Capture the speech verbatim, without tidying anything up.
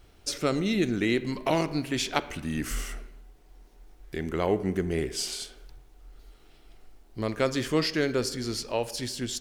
das Familienleben ordentlich ablief, dem Glauben gemäß. Man kann sich vorstellen, dass dieses Aufsichtssystem